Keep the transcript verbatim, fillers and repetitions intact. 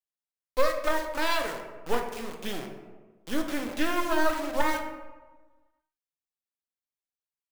It don't matter what you do. You can do all you want